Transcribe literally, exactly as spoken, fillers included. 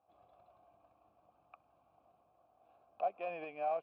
Like anything else,